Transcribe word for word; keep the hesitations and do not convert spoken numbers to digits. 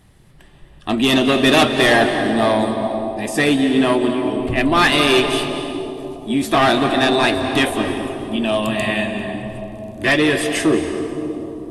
I'm getting a little bit up there, you know. They say, you know, when you, at my age, you start looking at life differently, you know, and that is true.